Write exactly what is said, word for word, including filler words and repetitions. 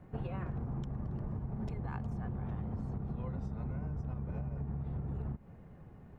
Yeah. Look at that sunrise. Florida sunrise, not bad.